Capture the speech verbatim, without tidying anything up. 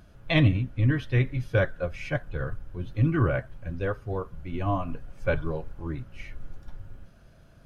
Any interstate effect of Schechter was indirect and therefore beyond federal reach.